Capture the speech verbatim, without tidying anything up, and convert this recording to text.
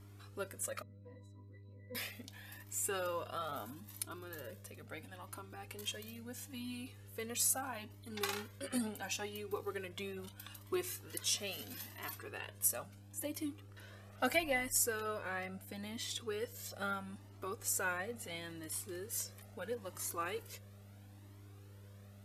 Look, it's like a mess over here. So um, I'm gonna take a break and then I'll come back and show you with the finished side, and then I'll show you what we're gonna do with the chain after that. So stay tuned. Okay guys, so I'm finished with um, both sides, and this is what it looks like.